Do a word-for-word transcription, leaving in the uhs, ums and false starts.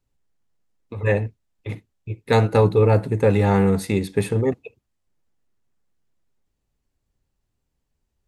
Beh, il, il cantautorato italiano, sì, specialmente